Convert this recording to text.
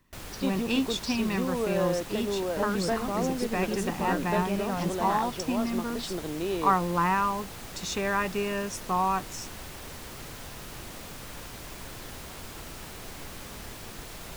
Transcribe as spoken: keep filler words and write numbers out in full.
When each team member feels each person is expected to add value and all team members are allowed to share ideas, thoughts,